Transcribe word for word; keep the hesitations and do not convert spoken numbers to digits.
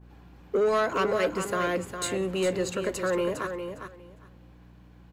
Or I might decide to be a district attorney.